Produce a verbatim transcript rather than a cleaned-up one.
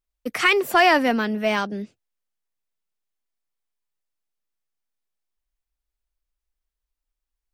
Ich will kein Feuerwehrmann werden.